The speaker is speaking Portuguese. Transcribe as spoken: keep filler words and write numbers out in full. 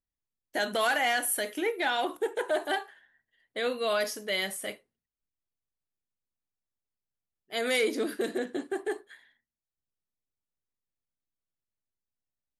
Você adora essa? Que legal. Eu gosto dessa. É mesmo?